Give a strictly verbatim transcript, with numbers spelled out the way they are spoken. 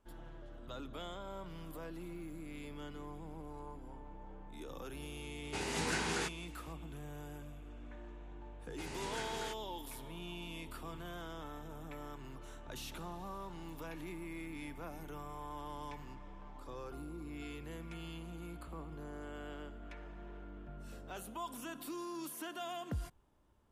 قلبم ولی منو یاری میکنه، هی بغض میکنم اشکام ولی برام کاری نمیکنه. از بغض تو صدام